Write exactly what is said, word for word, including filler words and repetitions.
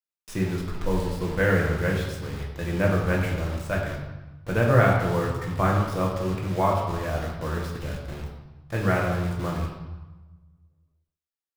received his proposal so very ungraciously that he never ventured on a second, but ever afterwards confined himself to looking watchfully at her for her suggestion, and rattling his money.